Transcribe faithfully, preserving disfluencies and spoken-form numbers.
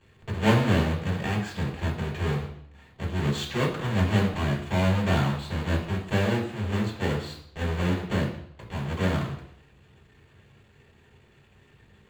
One day, an accident happened to him, and he was struck on the head by a falling bough so that he fell from his horse and lay dead upon the ground.